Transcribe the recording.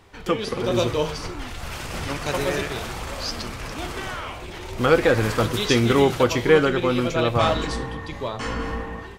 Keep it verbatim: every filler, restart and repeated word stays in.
Io mi ho sputato addosso. Non cadere. Ma perché se ne stanno tutti in gruppo? Ci credo che poi non ce la fanno. Sono tutti qua.